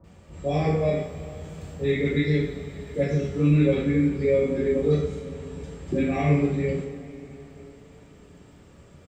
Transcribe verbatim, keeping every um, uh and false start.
बार बार एक पीछे कैसे सुनने वाली थी और मेरी मदद मेरे नाम होती है